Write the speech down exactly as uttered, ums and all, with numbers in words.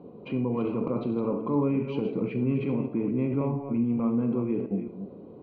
przyjmować do pracy zarobkowej przed osiągnięciem odpowiedniego minimalnego wieku.